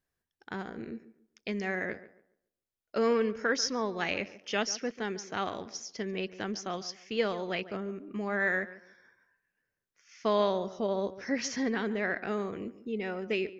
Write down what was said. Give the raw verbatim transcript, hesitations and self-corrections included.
um, in their own personal life, just with themselves, to make themselves feel like a more full, whole person on their own. You know, they